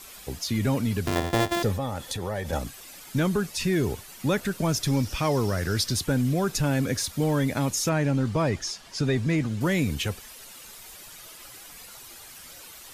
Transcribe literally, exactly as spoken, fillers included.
so you don't need to be a savant to ride them. Number two, Lectric wants to empower riders to spend more time exploring outside on their bikes, so they've made range a